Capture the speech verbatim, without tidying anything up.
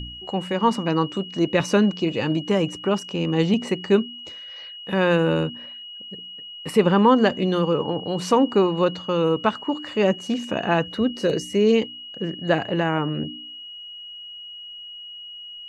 conférences, enfin dans toutes les personnes que j'ai invitées à Explore, ce qui est magique, c'est que euh, c'est vraiment de la, une, on, on sent que votre parcours créatif à toutes, c'est la, la